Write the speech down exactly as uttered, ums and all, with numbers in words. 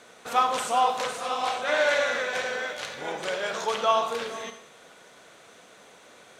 فهم صاف ساده موقع خدافزی